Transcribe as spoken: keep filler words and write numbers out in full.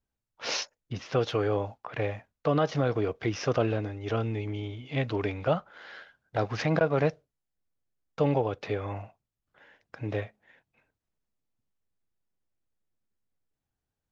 있어줘요. 그래. 떠나지 말고 옆에 있어 달라는 이런 의미의 노래인가? 라고 생각을 했던 것 같아요. 근데